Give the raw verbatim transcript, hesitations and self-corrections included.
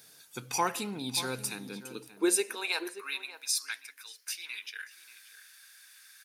The parking meter attendant looked quizzically at the grinning, bespectacled teenager.